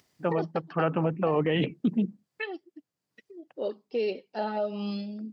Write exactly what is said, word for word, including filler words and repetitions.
तो मतलब थोड़ा तो मतलब हो गई। ओके,